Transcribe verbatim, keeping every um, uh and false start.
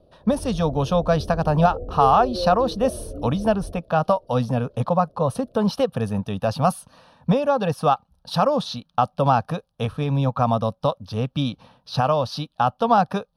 メッセージをご紹介した方には、はーい、社労士です。オリジナルステッカーとオリジナルエコバッグをセットにしてプレゼントいたします。メールアドレスは、社労士アットマーク エフエム 横浜 ドット ジェーピー、社労士アットマーク